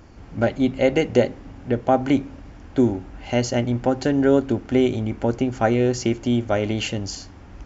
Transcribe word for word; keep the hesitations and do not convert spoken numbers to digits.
but IT added that the public too has an important role to play in reporting fire safety violations